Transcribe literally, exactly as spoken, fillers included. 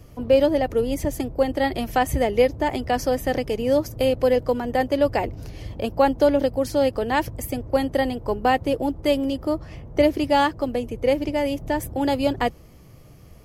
Bomberos de la provincia se encuentran en fase de alerta en caso de ser requeridos eh, por el comandante local. En cuanto a los recursos de CONAF, se encuentran en combate un técnico, tres brigadas con veintitrés brigadistas, un avión a